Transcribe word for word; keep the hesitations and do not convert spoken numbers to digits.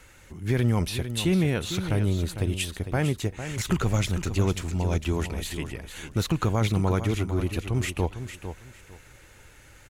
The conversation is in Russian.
Вернемся к теме сохранения исторической памяти. Насколько важно это делать в молодежной среде? Насколько важно молодежи говорить о том, что